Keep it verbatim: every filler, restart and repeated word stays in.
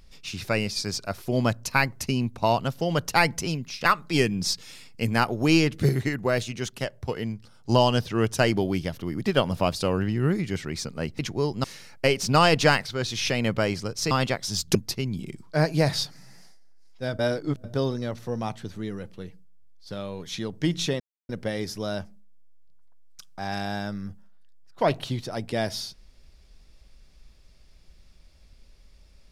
She faces a former tag team partner, former tag team champions in that weird period where she just kept putting Lana through a table week after week. We did it on the five-star review just recently. It will not. It's Nia Jax versus Shayna Baszler. See, Nia Jax is continue. Uh, yes. They're building up for a match with Rhea Ripley. So she'll beat Shayna Baszler. Um, it's quite cute, I guess.